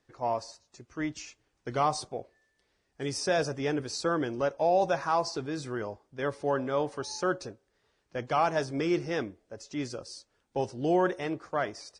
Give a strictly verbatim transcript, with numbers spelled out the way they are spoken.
Pentecost to preach the gospel. And he says at the end of his sermon, "Let all the house of Israel therefore know for certain that God has made him," that's Jesus, "both Lord and Christ,